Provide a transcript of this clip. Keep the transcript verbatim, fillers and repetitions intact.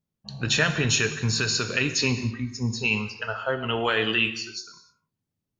The Championship consists of eighteen competing teams in a home and away league system.